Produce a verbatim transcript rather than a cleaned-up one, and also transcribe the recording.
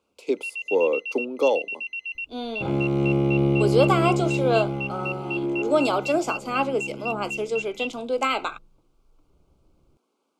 tips 或忠告吗？嗯，我觉得大家就是嗯，如果你要真的想参加这个节目的话，其实就是真诚对待吧。